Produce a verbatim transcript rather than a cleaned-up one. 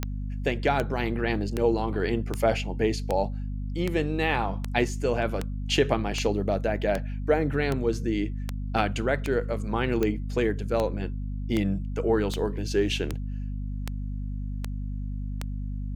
Thank God Brian Graham is no longer in professional baseball. Even now, I still have a chip on my shoulder about that guy. Brian Graham was the uh, director of minor league player development in the Orioles organization.